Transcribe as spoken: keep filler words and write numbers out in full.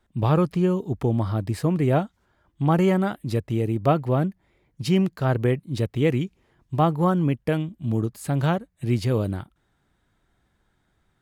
ᱵᱷᱟᱨᱚᱛᱤᱭᱚ ᱩᱯᱚᱢᱚᱦᱟᱫᱤᱥᱚᱢ ᱨᱮᱭᱟᱜ ᱢᱟᱨᱮᱭᱟᱱᱟᱜ ᱡᱟᱹᱛᱤᱭᱟᱹᱨᱤ ᱵᱟᱜᱽᱣᱟᱱ ᱡᱤᱢ ᱠᱚᱨᱵᱮᱴ ᱡᱟᱹᱛᱤᱭᱟᱹᱨᱤ ᱵᱟᱜᱽᱣᱟᱱ ᱢᱤᱫᱴᱟᱝ ᱢᱩᱲᱩᱫ ᱥᱟᱸᱜᱷᱟᱨ ᱨᱤᱡᱷᱟᱹᱣ ᱟᱱᱟᱜ ᱾